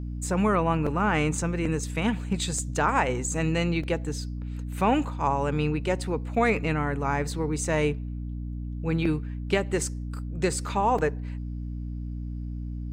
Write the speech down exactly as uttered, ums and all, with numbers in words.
somewhere along the line, somebody in this family just dies. And then you get this phone call. I mean, we get to a point in our lives where we say, when you get this this call that